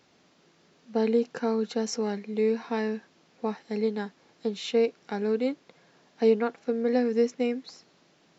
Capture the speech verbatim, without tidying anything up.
Balli Kaur Jaswal Lui Hah Wah Elena and Sheik Alau'ddin are you not familiar with these names